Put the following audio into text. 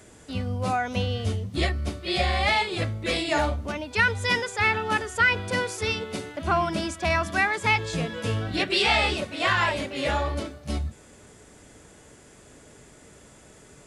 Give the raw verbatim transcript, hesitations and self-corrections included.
You or me. Yippee-yay, yippee-yo. When he jumps in the saddle, what a sight to see. The pony's tail's where his head should be. Yippee-yay, yippee-yi, yippee-yo.